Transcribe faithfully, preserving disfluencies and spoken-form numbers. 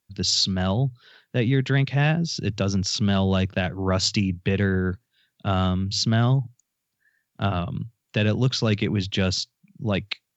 the smell that your drink has. It doesn't smell like that rusty, bitter um, smell. Um, that it looks like it was just like